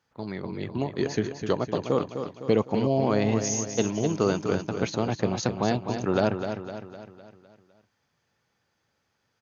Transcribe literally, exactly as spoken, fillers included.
conmigo mismo y decir, yo me controlo. Pero ¿cómo es el mundo dentro de estas personas que no se pueden controlar?